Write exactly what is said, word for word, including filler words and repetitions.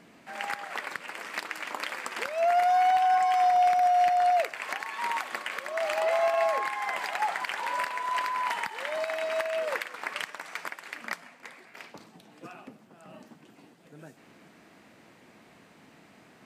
Wow. Uh,